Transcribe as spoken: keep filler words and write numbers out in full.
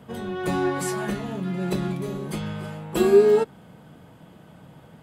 사랑을